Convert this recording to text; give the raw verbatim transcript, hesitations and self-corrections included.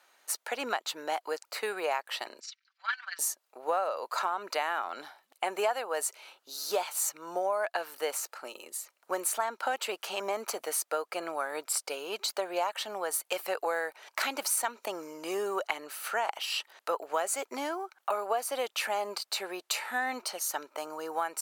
was pretty much met with two reactions. One was, whoa, calm down. And the other was, yes, more of this, please. When slam poetry came into the spoken word stage, the reaction was if it were kind of something new and fresh. But was it new? Or was it a trend to return to something we once